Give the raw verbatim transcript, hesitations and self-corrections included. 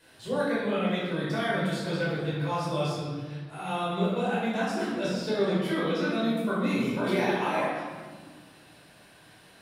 So we're going to make the retirement just because everything costs less. And, um, but I mean, that's not necessarily true, is it? I mean, for me, personally, yeah. I,